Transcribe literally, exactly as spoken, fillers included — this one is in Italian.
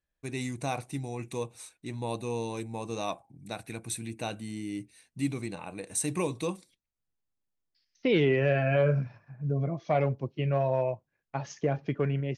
di aiutarti molto in modo, in modo da darti la possibilità di, di indovinarle. Sei pronto? Sì, eh, dovrò fare un pochino a schiaffi con i miei